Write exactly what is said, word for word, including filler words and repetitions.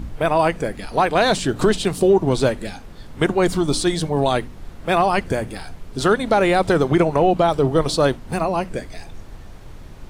Man, I like that guy. Like last year, Christian Ford was that guy. Midway through the season, we're like, man, I like that guy. Is there anybody out there that we don't know about that we're going to say, man, I like that guy?